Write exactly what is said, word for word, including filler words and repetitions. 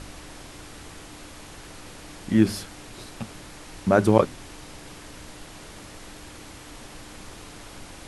Isso. Mas o Rock.